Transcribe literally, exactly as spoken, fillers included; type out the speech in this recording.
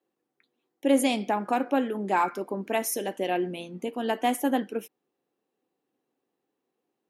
Presenta un corpo allungato, compresso lateralmente, con la testa dal profilo